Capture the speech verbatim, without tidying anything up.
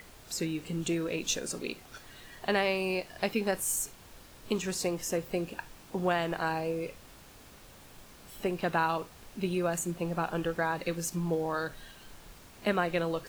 so you can do eight shows a week. And I, I think that's interesting because I think when I think about the U S and think about undergrad, it was more, am I going to look